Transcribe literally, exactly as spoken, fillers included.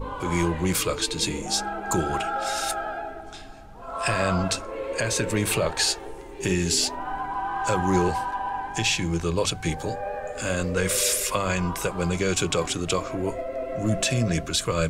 Bacterial reflux disease, GORD. And acid reflux is a real issue with a lot of people, and they find that when they go to a doctor, the doctor will routinely prescribe